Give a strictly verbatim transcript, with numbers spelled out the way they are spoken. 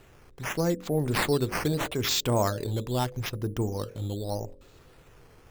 This light formed a sort of sinister star in the blackness of the door and the wall.